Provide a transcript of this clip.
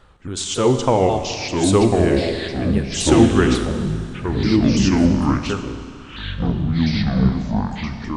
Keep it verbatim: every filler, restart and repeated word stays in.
He was so tall, so, so big, and yet so graceful. So, so graceful.